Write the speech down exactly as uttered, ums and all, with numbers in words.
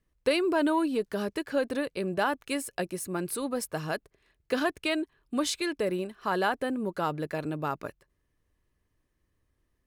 تٔمۍ بنوو یہِ قحطہٕ خٲطرٕ اِمداد کِس أکِس منصوٗبس تحت قحط کٮ۪ن مُشکِل تریٖن حالاتن مُقابلہٕ کرنہٕ باپتھ۔